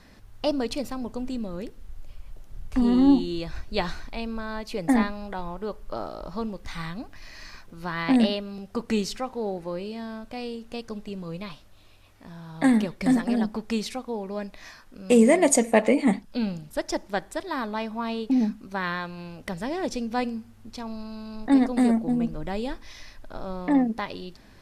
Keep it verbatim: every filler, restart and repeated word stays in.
Em mới chuyển sang một công ty mới. Thì à. yeah, em uh, chuyển à. sang đó được uh, hơn một tháng. Và à. em cực kỳ struggle với uh, cái, cái công ty mới này. Uh, à. Kiểu, kiểu dạng à. như là cực kỳ struggle luôn. Ý rất là chật vật đấy hả? Ừ, rất chật vật, rất là loay hoay. À. Và cảm giác rất là chênh vênh trong cái à. công việc của à. mình ở đây á. uh, à. Tại